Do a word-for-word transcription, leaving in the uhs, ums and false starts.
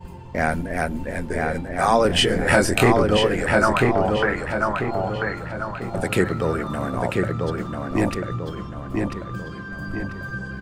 and and and the and, knowledge and, and has the capability of has the capability of has the capability the capability of knowing the capability of knowing the capability of knowing the intellect.